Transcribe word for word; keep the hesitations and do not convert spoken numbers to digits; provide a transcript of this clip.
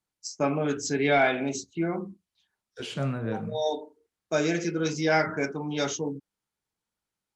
становится реальностью. Совершенно верно. Но, поверьте, друзья, к этому я шел